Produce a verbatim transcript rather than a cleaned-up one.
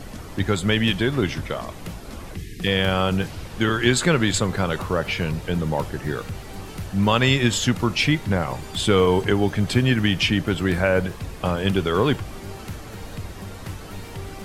because maybe you did lose your job. And there is going to be some kind of correction in the market here. Money is super cheap now, so it will continue to be cheap as we head uh, into the early